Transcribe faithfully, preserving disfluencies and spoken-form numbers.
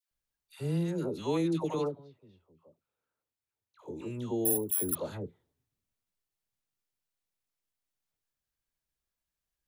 へえ、どどういうところが楽しいんでしょうか？こう、運動というか、はい。